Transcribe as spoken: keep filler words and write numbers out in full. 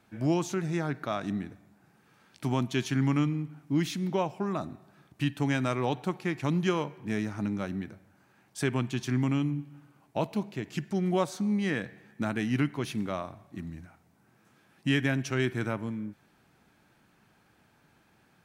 무엇을 해야 할까입니다. 두 번째 질문은 의심과 혼란, 비통의 날을 어떻게 견뎌내야 하는가입니다. 세 번째 질문은 어떻게 기쁨과 승리의 날에 이를 것인가입니다. 이에 대한 저의 대답은